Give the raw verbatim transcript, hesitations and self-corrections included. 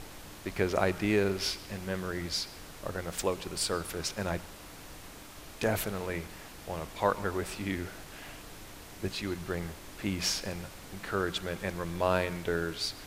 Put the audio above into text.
because ideas and memories are going to float to the surface, and I definitely want to partner with you that you would bring peace and encouragement and reminders